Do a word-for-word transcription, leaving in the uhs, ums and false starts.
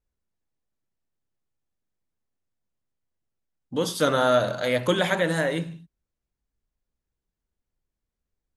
بص انا، هي كل حاجه لها ايه.